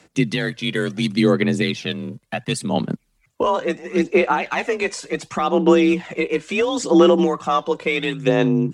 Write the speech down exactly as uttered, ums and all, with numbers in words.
did Derek Jeter leave the organization at this moment? Well, it, it, it, I, I think it's it's probably it, it feels a little more complicated than